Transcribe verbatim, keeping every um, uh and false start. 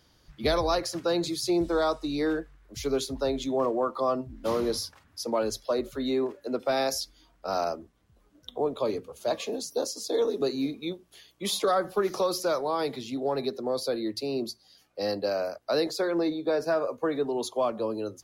you got to like some things you've seen throughout the year. I'm sure there's some things you want to work on, knowing as somebody that's played for you in the past. Um, I wouldn't call you a perfectionist necessarily, but you you you strive pretty close to that line because you want to get the most out of your teams. And uh, I think certainly you guys have a pretty good little squad going into the